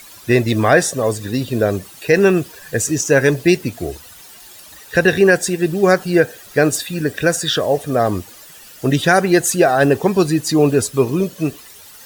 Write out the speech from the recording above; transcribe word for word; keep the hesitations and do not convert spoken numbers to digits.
den die meisten aus Griechenland kennen. Es ist der Rempetiko. Katharina Tsiridou hat hier ganz viele klassische Aufnahmen. Und ich habe jetzt hier eine Komposition des berühmten